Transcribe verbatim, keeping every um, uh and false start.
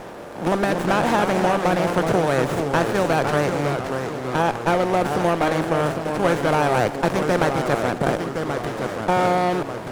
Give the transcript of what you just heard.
lament not having more money for toys. I feel that greatly. I, I would love some more money for toys that I like. I think they might be different, but um,